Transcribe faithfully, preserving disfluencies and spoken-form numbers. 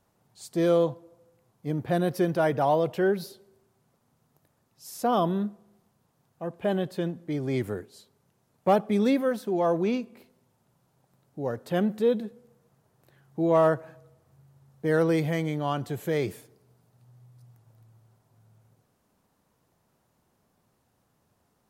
still impenitent idolaters. Some are penitent believers. But believers who are weak, who are tempted, who are barely hanging on to faith.